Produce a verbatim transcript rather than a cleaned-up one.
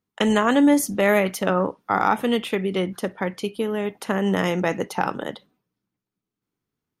Anonymous Baraito are often attributed to particular Tun Nine by the Talmud.